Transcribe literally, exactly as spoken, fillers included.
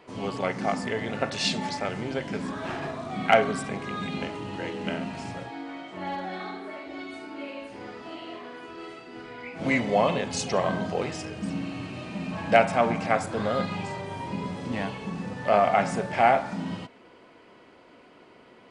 was like, Kasi, are you going to audition for Sound of Music? Because I was thinking he'd make a great Max. So. We wanted strong voices. That's how we cast the nuns. Yeah. Uh, I said, Pat,